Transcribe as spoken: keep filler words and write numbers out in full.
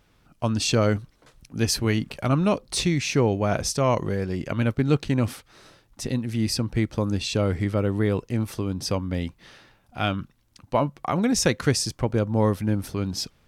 on the show this week, and I'm not too sure where to start, really. I mean, I've been lucky enough to interview some people on this show who've had a real influence on me. Um, but I'm, I'm going to say Chris has probably had more of an influence